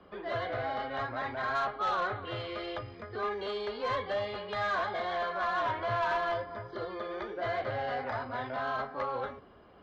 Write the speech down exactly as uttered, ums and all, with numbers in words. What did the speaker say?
ரமண போற்றி துணியதை ஞான வாழ்ந்தால் சுந்தர ரமண போற்றி